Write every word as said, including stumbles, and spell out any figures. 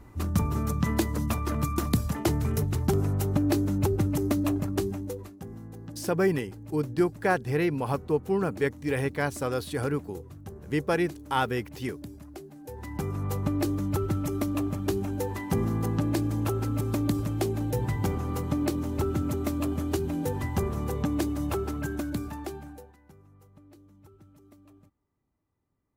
सबै नै उद्योगका धेरै महत्त्वपूर्ण व्यक्ति रहेका सदस्यहरूको विपरीत आवेग थियो।